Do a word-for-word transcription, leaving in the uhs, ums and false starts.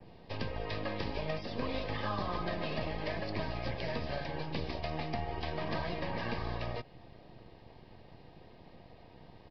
Sweet harmony, let's come together right now.